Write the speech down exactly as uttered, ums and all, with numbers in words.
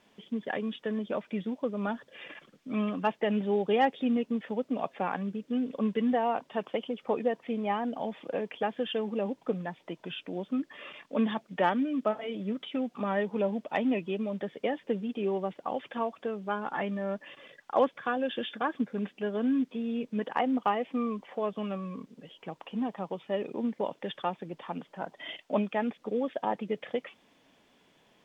Ich mich eigenständig auf die Suche gemacht, was denn so Reha-Kliniken für Rückenopfer anbieten und bin da tatsächlich vor über zehn Jahren auf äh, klassische Hula-Hoop-Gymnastik gestoßen und habe dann bei YouTube mal Hula-Hoop eingegeben und das erste Video, was auftauchte, war eine australische Straßenkünstlerin, die mit einem Reifen vor so einem, ich glaube, Kinderkarussell irgendwo auf der Straße getanzt hat und ganz großartige Tricks